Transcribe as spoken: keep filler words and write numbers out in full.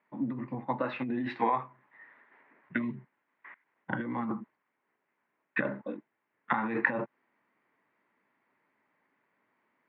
Une double confrontation de l'histoire. Mmh. Vraiment, quatre, avec quatre